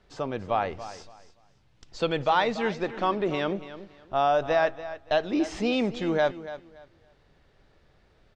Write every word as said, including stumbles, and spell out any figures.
some advice. Some advisors that come to him uh, that at least seem to have